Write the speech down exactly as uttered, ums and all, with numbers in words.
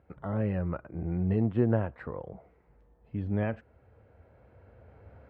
I am Ninja Natural. He's natural.